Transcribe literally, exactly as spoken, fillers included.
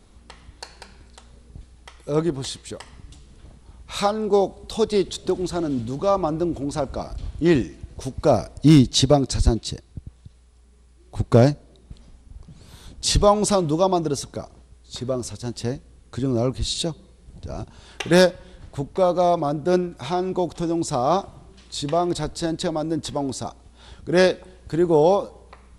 여기 보십시오. 한국토지주택공사는 누가 만든 공사일까? 일. 국가. 이. 지방자치단체. 국가에. 지방공사는 누가 만들었을까? 지방자치단체. 그 정도 알고 계시죠? 자, 그래 국가가 만든 한국토지공사, 지방자치단체가 만든 지방공사. 그래 그리고